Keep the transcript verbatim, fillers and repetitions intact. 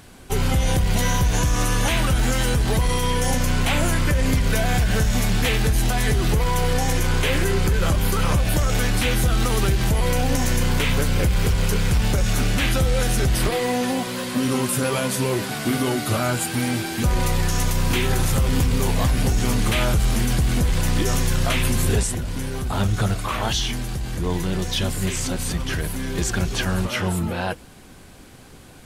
We gon' tell us slow, we gon' glide speed. Yeah, how you know I'm gon' glide speed. Yeah, I can listen. I'm gonna crush you. Your little Japanese sightseeing trip is gonna turn dramatic.